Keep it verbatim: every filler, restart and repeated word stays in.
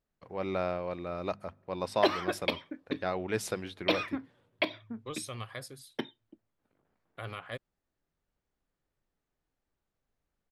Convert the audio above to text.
ولا ولا لأ، ولا صعب مثلا يعني، ولسه مش دلوقتي؟ بص انا حاسس انا حاسس